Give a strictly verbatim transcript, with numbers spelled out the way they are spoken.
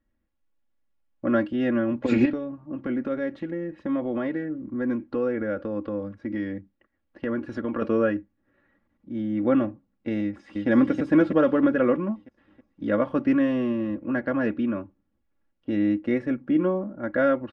Bueno, aquí en un Sí, sí. pueblito, un pueblito acá de Chile, se llama Pomaire, venden todo de greda, todo, todo. Así que generalmente se compra todo de ahí. Y bueno, eh, generalmente se hacen eso para poder meter al horno. Y abajo tiene una cama de pino. ¿Qué, qué es el pino? Acá, por